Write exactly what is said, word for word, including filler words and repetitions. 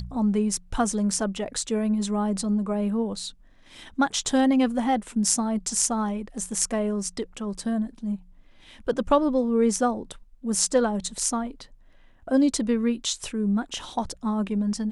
on these puzzling subjects during his rides on the grey horse. Much turning of the head from side to side as the scales dipped alternately. But the probable result was still out of sight, only to be reached through much hot argument and